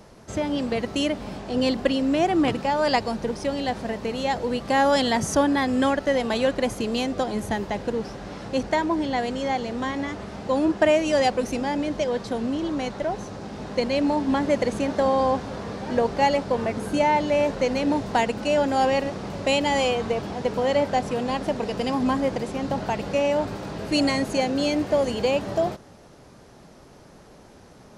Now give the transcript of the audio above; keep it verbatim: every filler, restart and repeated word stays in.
Desean invertir en el primer mercado de la construcción y la ferretería ubicado en la zona norte de mayor crecimiento en Santa Cruz. Estamos en la avenida Alemana con un predio de aproximadamente ocho mil metros. Tenemos más de trescientos locales comerciales, tenemos parqueo, no va a haber pena de, de, de poder estacionarse porque tenemos más de trescientos parqueos, financiamiento directo.